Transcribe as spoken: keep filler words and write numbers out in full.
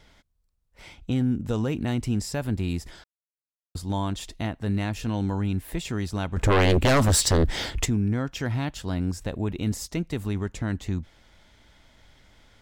In the late nineteen seventies, was launched at the National Marine Fisheries Laboratory in Galveston to nurture hatchlings that would instinctively return to